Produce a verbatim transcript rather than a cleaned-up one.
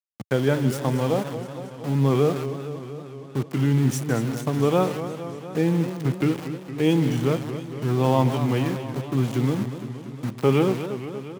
İtalyan insanlara, onlara kötülüğünü isteyen insanlara en kötü, en güzel cezalandırmayı kılıcının yutarı